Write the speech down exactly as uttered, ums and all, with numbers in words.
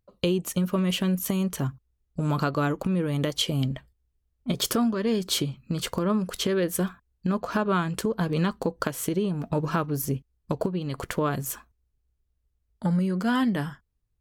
AIDS Information Center omu mwaka gwa rukumi rwenda kyenda. Ekitongore eki nikikora omu kukyebeza n'okuha abantu abaine akakooko ka siriimu obuhabuzi oku baine kutwaza. Omu Uganda